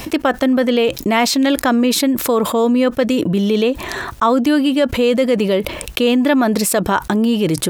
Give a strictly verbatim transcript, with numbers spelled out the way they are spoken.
രണ്ടായിരത്തി പത്തൊൻപതിലെ national commission for homeopathy ബില്ലിലെ ഔദ്യോഗിക ഭേദഗതികൾ കേന്ദ്ര മന്ത്രിസഭ അംഗീകരിച്ചു.